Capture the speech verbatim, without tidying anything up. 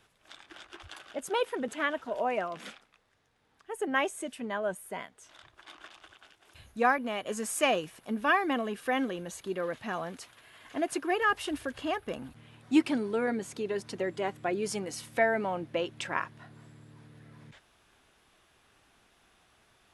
It's made from botanical oils. It has a nice citronella scent. YardNet is a safe, environmentally friendly mosquito repellent, and it's a great option for camping. You can lure mosquitoes to their death by using this pheromone bait trap.